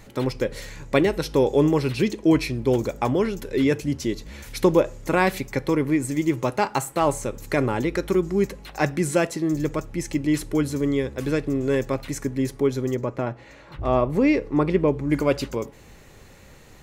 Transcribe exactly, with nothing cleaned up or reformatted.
Потому что понятно, что он может жить очень долго, а может и отлететь. Чтобы трафик, который вы завели в бота, остался в канале, который будет обязательным для подписки, для использования, обязательная подписка для использования бота, вы могли бы опубликовать, типа...